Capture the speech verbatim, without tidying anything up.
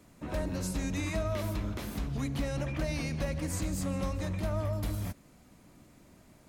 In the studio, we cannot play it back, it seems so long ago.